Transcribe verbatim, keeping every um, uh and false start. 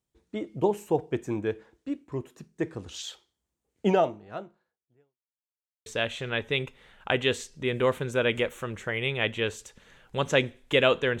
bir dost sohbetinde, bir prototipte kalır. İnanmayan session, I think I just the endorphins that I get from training, I just once I get out there and